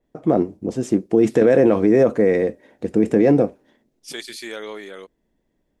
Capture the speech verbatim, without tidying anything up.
Batman. No sé si pudiste ver en los videos que, que estuviste viendo. Sí, sí, sí, algo vi, algo.